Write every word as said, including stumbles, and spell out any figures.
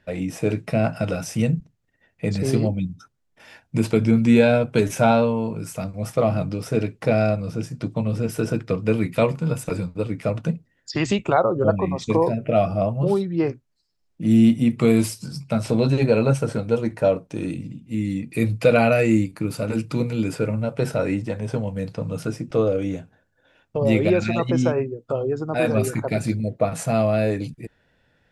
ahí cerca a las cien en ese Sí, momento. Después de un día pesado, estamos trabajando cerca, no sé si tú conoces este sector de Ricaurte, la estación de Ricaurte. sí, sí, claro, yo la Bueno, ahí conozco cerca muy trabajábamos bien. y, y pues tan solo llegar a la estación de Ricaurte y, y entrar ahí, cruzar el túnel, eso era una pesadilla en ese momento, no sé si todavía. Llegar Todavía es una ahí, pesadilla, todavía es una además pesadilla, que casi Carlos. no pasaba